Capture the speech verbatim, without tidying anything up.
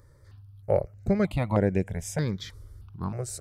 Ó, como aqui agora é decrescente, vamos